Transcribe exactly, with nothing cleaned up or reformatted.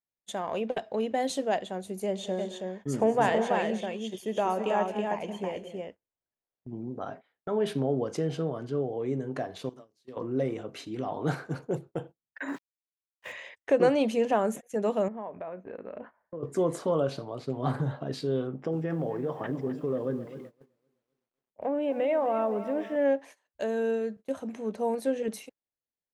上，我一般我一般是晚上去健身，嗯，从晚上一直持续到第二天白天。明白。那为什么我健身完之后，我唯一能感受到只有累和疲劳呢？可能你平常心情都很好吧，我觉得。我做错了什么是吗？还是中间某一个环节出了问题？哦，也没有啊，我就是，呃，就很普通，就是去